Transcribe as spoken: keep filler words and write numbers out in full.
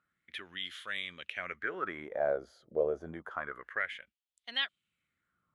to reframe accountability as well as a new kind of oppression. And that